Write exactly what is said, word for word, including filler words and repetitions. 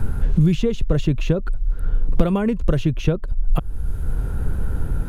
विशेष प्रशिक्षक, प्रमाणित प्रशिक्षक